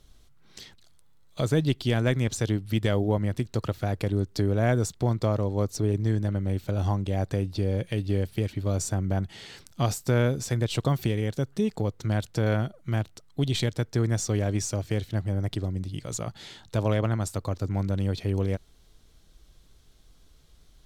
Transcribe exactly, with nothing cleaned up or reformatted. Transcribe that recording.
Az egyik ilyen legnépszerűbb videó, ami a TikTokra felkerült tőled, az pont arról volt szó, hogy egy nő nem emeli fel a hangját egy, egy férfival szemben. Azt uh, szerinted sokan félreértették ott, mert, uh, mert úgy is értető, hogy ne szóljál vissza a férfinak, mert neki van mindig igaza. Te valójában nem ezt akartad mondani, hogyha jól ér.